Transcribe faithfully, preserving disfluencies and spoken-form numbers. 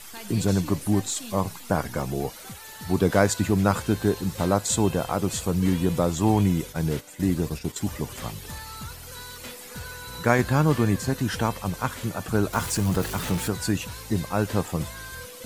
in seinem Geburtsort Bergamo, wo der geistlich Umnachtete im Palazzo der Adelsfamilie Basoni eine pflegerische Zuflucht fand. Gaetano Donizetti starb am achten April achtzehnhundertachtundvierzig im Alter von